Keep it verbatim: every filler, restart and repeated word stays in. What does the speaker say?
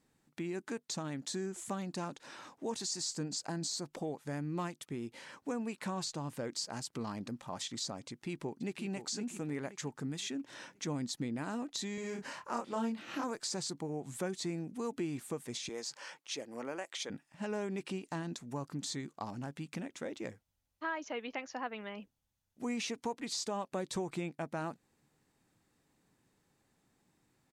be a good time to find out what assistance and support there might be when we cast our votes as blind and partially sighted people. Nikki Nixon from the Electoral Commission joins me now to outline how accessible voting will be for this year's general election. Hello, Nikki, and welcome to R N I P Connect Radio. Hi, Toby. Thanks for having me. We should probably start by talking about